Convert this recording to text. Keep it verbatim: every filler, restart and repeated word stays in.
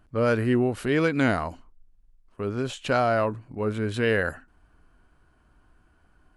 But he will feel it now, for this child was his heir.